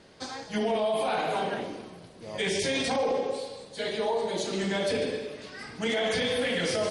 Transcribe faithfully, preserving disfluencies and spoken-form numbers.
You want all five, don't you? It's ten toes. Check yours, make sure you got ten. We got ten fingers.